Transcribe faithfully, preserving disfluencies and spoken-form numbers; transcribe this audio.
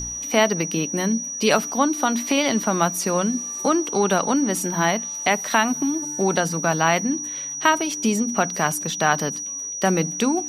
Pferde begegnen, die aufgrund von Fehlinformationen und/oder Unwissenheit erkranken oder sogar leiden, habe ich diesen Podcast gestartet, damit du